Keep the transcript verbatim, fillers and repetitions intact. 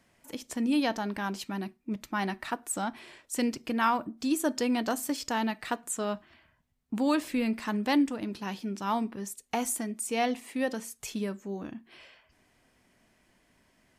ich trainiere ja dann gar nicht meine, mit meiner Katze, sind genau diese Dinge, dass sich deine Katze wohlfühlen kann, wenn du im gleichen Raum bist, essentiell für das Tierwohl.